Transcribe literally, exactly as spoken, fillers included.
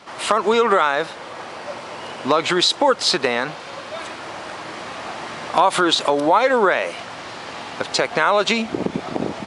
front-wheel drive, luxury sports sedan, offers a wide array of technology,